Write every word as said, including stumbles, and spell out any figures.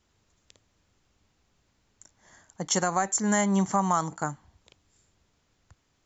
очаровательная нимфоманка